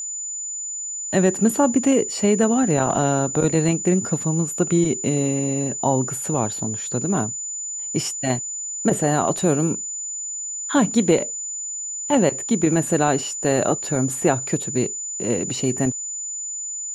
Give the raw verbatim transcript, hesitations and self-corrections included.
Evet, mesela bir de şey de var ya, e, böyle renklerin kafamızda bir e, algısı var sonuçta, değil mi? İşte mesela atıyorum, ha gibi, evet gibi, mesela işte atıyorum siyah kötü bir e, bir şey.